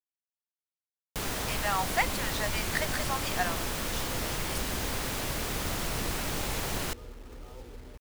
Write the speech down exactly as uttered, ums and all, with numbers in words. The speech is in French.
Et ben en fait, j'avais très très envie. Alors.